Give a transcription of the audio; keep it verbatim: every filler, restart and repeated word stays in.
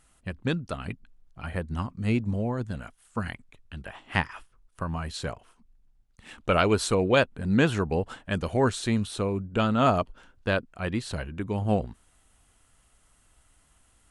At midnight I had not made more than a franc and a half for myself. But I was so wet and miserable, and the horse seemed so done up, that I decided to go home.